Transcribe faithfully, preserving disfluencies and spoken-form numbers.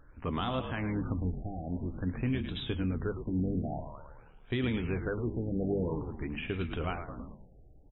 The mallet hanging from his hand, he continued to sit in the drifting moonlight, feeling as if everything in the world had been shivered to atoms.